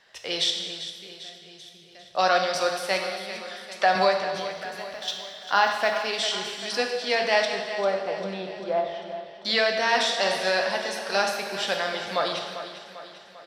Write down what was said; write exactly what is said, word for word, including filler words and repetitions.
és aranyozott szegény, aztán volt egy ilyen közepes árfekvésű fűzött kiadás, volt egy népies kiadás, ez, hát ez klasszikusan, amit ma is